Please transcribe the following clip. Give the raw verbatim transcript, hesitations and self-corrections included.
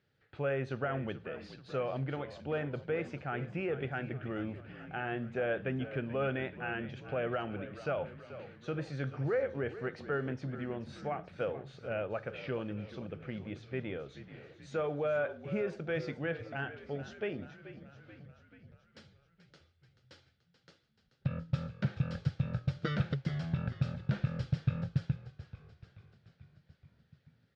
plays around with this. So I'm going to explain the basic idea behind the groove, and uh, then you can learn it and just play around with it yourself. So this is a great riff for experimenting with your own slap fills, uh, like I've shown in some of the previous videos. So uh, here's the basic riff at full speed.